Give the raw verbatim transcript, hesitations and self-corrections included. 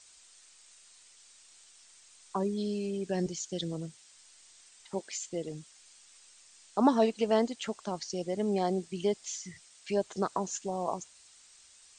Ay ben de isterim onu. Çok isterim. Ama Haluk Levent'i çok tavsiye ederim. Yani bilet fiyatına asla, asla.